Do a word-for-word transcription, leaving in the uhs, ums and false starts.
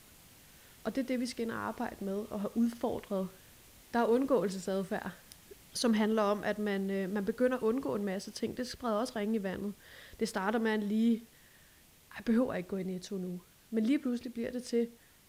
Og det er det, vi skal ind og arbejde med og have udfordret. Der er undgåelsesadfærd, som handler om, at man, øh, man begynder at undgå en masse ting. Det spreder også ringe i vandet. Det starter med at lige, jeg behøver ikke gå i Netto nu. Men lige pludselig bliver det til,